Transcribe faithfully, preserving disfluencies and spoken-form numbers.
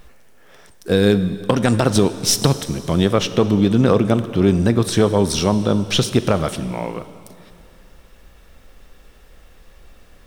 Organ bardzo istotny, ponieważ to był jedyny organ, który negocjował z rządem wszystkie prawa filmowe.